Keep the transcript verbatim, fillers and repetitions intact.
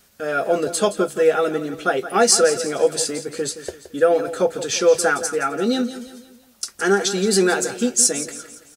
uh, on the top of the aluminium plate, isolating it obviously because you don't want the copper to short out to the aluminium, and actually using that as a heat sink